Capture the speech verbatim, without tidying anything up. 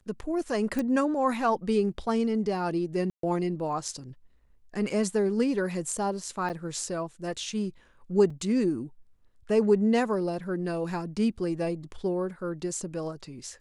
The poor thing could no more help being plain and dowdy than born in Boston. And as their leader had satisfied herself that she would do, they would never let her know how deeply they deplored her disabilities.